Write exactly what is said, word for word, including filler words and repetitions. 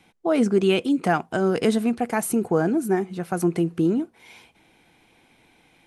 Pois, guria, então, ah, eu já vim pra cá há cinco anos, né? Já faz um tempinho.